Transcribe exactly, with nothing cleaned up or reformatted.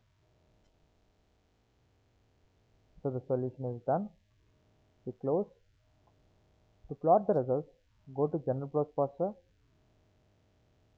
So the solution is done. We close. To plot the results, go to General Purpose Processor,